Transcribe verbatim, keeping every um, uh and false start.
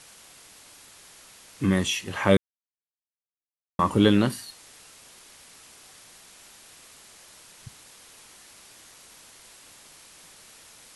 ماشي الحاجة مع كل الناس.